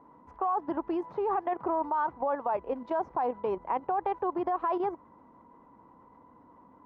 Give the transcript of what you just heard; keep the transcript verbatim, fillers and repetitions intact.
crossed the rupees three hundred crore mark worldwide in just five days and touted to be the highest